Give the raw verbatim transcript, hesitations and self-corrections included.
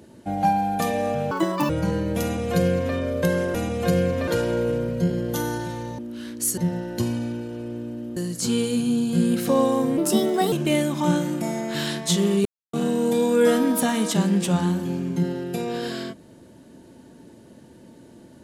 四季风景未变换，只有人在辗转。